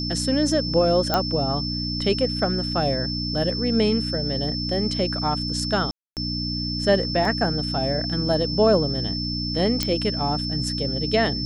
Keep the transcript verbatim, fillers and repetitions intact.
As soon as it boils up well, take it from the fire, let it remain for a minute, then take off the scum. Set it back on the fire and let it boil a minute, then take it off and skim it again.